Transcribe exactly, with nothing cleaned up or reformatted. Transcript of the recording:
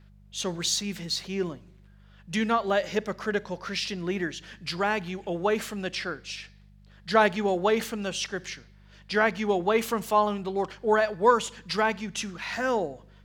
So receive His healing. Do not let hypocritical Christian leaders drag you away from the church, drag you away from the Scripture, drag you away from following the Lord, or at worst, drag you to hell